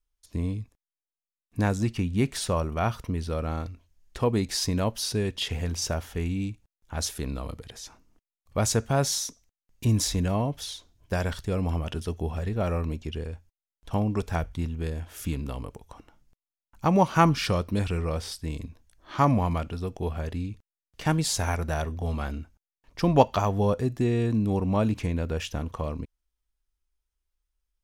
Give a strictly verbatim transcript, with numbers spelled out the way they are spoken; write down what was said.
نزدیک یک سال وقت میذارن تا به یک سیناپس چهل صفحه‌ای از فیلمنامه برسن و سپس این سیناپس در اختیار محمد رضا گوهری قرار میگیره تا اون رو تبدیل به فیلمنامه بکنه. اما هم شادمهر راستین هم محمد رضا گوهری کمی سردرگمن، چون با قواعد نرمالی که اینا داشتن کار میکنن.